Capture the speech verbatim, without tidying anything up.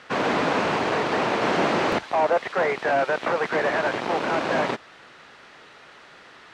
Oh, that's great. Uh, that's really great. I had a school contact